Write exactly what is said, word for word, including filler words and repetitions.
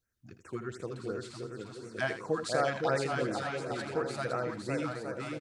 Twitter still exists. At Courtside I N D. Courtside I N D.